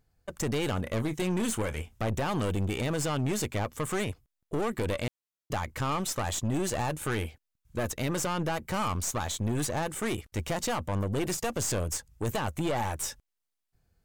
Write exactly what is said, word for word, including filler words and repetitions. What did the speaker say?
Up to date on everything newsworthy by downloading the Amazon Music app for free. Or go to amazon dot com slash news ad free. That's amazon dot com slash news ad free to catch up on the latest episodes without the ads.